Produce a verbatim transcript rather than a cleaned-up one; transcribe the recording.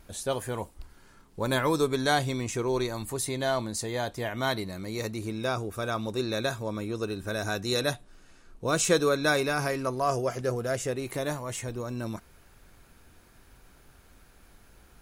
نستغفره ونعوذ بالله من شرور أنفسنا ومن سيئات أعمالنا، من يهده الله فلا مضل له ومن يضلل فلا هادي له، وأشهد أن لا إله إلا الله وحده لا شريك له، وأشهد أن محمدا